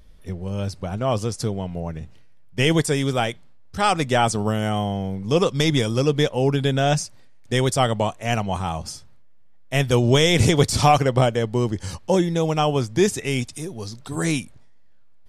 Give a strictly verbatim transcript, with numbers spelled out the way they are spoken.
It was, but I know I was listening to it one morning. They would tell you, was like, probably guys around, little, maybe a little bit older than us. They would talk about Animal House. And the way they were talking about that movie, oh, you know, when I was this age, it was great.